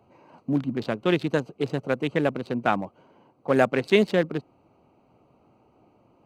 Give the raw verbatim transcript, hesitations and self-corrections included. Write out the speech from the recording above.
múltiples actores y esta, esa estrategia la presentamos con la presencia del presidente